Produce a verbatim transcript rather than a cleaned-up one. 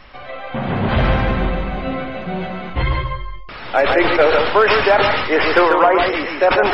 I think the first step is to write the seven